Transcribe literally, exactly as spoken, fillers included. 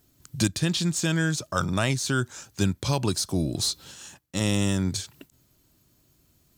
detention centers are nicer than public schools. And